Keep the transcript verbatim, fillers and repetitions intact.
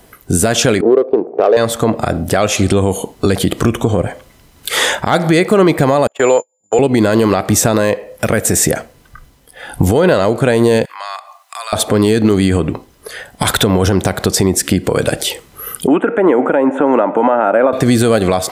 Začali úroky v Talianskom a ďalších dlhoch letieť prudko hore. A ak by ekonomika mala telo, bolo by na ňom napísané recesia. Vojna na Ukrajine má ale aspoň jednu výhodu, ak to môžem takto cynicky povedať. Utrpenie Ukrajincov nám pomáha relativizovať vlastnú